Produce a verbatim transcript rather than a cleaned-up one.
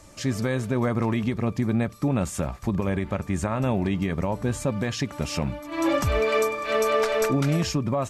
Zvezde u Evroligi protiv Neptunasa, fudbaleri Partizana u Ligi Evrope sa Bešiktašom. U Nišu dva